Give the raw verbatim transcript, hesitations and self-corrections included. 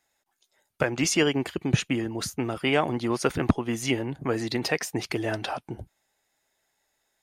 Beim diesjährigen Krippenspiel mussten Maria und Josef improvisieren, weil sie den Text nicht gelernt hatten.